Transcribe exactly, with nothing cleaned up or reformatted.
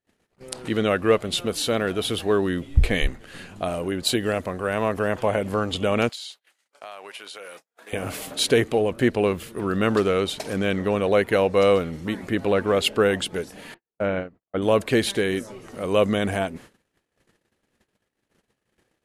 Even though I grew up in Smith Center, this is where we came. Uh, we would see Grandpa and Grandma. Grandpa had Vern's Donuts, uh, which is a you know, staple of people who remember those, and then going to Lake Elbow and meeting people like Russ Briggs. But uh, I love K-State. I love Manhattan.